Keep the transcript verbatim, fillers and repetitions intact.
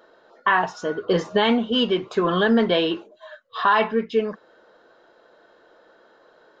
Acid is then heated to eliminate hydrogen